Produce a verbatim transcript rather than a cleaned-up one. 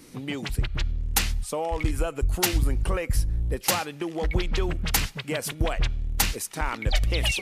music. So all these other crews and cliques that try to do what we do, guess what? It's time to pencil.